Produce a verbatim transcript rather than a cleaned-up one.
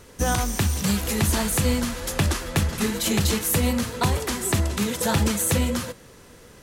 Ne güzelsin, gül çiçeksin, ay kız bir tanesin.